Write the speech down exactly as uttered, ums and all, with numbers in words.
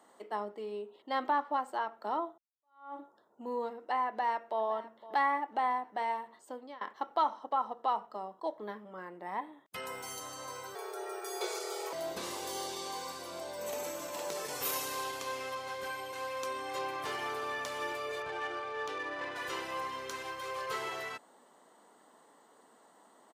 tàu thì nam ba WhatsApp có mùa ba ba pon ba ba ba sống nhà hấp bò hấp bò hấp bò có cục nàng màn ra